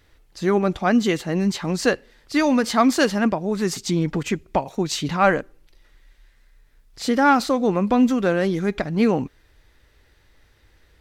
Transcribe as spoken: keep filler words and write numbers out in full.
只有我们团结才能强盛，只有我们强盛才能保护自己，进一步去保护其他人。其他受过我们帮助的人也会感念我们。